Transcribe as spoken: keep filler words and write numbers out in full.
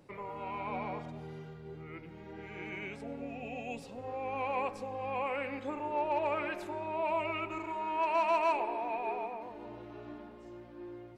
Kreuz vollbracht.